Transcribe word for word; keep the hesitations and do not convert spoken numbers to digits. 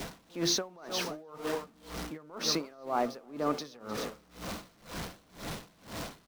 Thank you so much for your mercy in our lives that we don't deserve.